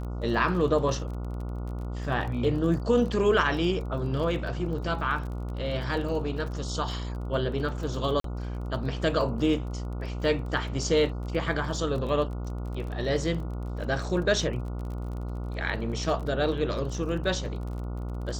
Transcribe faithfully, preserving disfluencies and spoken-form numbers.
اللي عامله ده بشر، فانه يكنترول عليه او ان هو يبقى فيه متابعه، هل هو بينفذ صح ولا بينفذ غلط، طب محتاج ابديت، محتاج تحديثات، في حاجه حصلت غلط، يبقى لازم تدخل بشري. يعني مش هقدر الغي العنصر البشري، بس